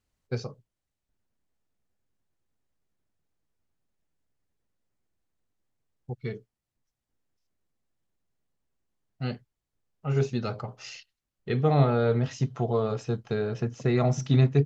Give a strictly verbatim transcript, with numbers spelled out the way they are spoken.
C'est ça. Ok. Hmm. Je suis d'accord. Eh ben, euh, merci pour euh, cette, euh, cette séance qui n'était